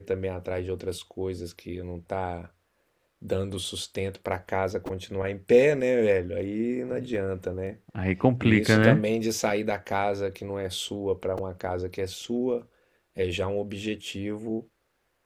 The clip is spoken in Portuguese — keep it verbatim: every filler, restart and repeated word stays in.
também atrás de outras coisas que não tá dando sustento pra casa continuar em pé, né, velho? Aí não adianta, né? Aí E complica, isso né? também de sair da casa que não é sua para uma casa que é sua, é já um objetivo